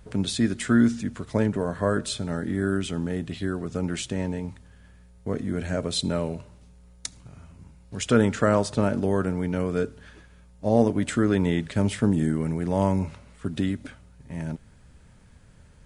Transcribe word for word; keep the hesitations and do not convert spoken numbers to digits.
Open to see the truth you proclaim to our hearts, and our ears are made to hear with understanding what you would have us know. Um, we're studying trials tonight, Lord, and we know that all that we truly need comes from you, and we long for deep and